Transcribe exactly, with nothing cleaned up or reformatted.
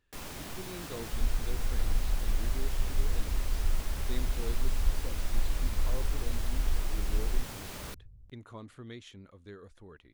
Equally indulgent to their friends and rigorous to their enemies, they employed with success these two powerful engines of reward and punishment in confirmation of their authority.